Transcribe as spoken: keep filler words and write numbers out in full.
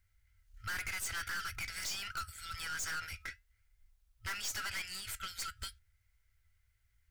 Margaret se natáhla ke dveřím a uvolnila zámek. Na místo vedle ní vklouzl